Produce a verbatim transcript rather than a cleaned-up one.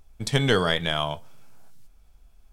Tinder right now,